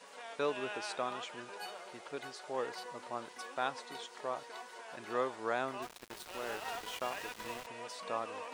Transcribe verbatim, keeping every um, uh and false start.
Filled with astonishment, he put his horse upon its fastest trot and drove round into the square to the shop of Nathan Stoddard.